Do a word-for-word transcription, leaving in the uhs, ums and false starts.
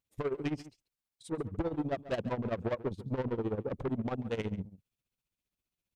for at least sort of building up that moment of what was normally a, a pretty mundane